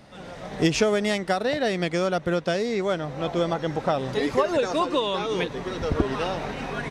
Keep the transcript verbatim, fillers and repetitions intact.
Y yo venía en carrera y me quedó la pelota ahí y bueno, no tuve más que empujarla. ¿Te dijo algo el Coco?